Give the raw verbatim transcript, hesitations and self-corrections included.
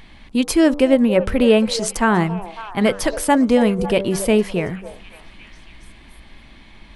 You two have given me a pretty anxious time, and it took some doing to get you safe here.